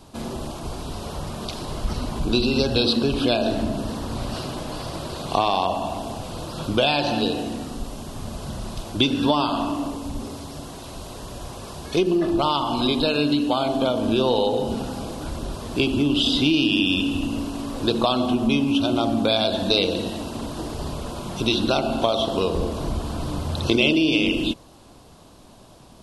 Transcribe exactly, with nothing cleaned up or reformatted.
This is a description of Vyasadeva, Vidwan. Even from literary point of view, if you see the contribution of Vyasadeva, it is not possible in any age